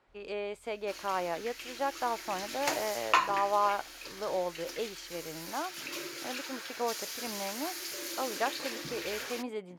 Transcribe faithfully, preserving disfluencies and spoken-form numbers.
e, S G K'ya yatıracak. Daha sonra da e, davalı olduğu ev işvereninden e, bütün bu sigorta primlerini alacak. Tabii ki e, temiz edici